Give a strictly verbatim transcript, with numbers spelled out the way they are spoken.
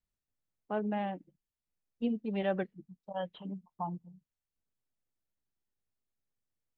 पर मैं टीम की मेरा बच्चा अच्छा नहीं परफॉर्म कर।